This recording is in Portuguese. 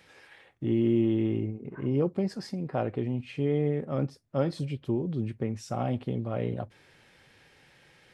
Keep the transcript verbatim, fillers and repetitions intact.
E, e eu penso assim, cara, que a gente, antes, antes de tudo, de pensar em quem vai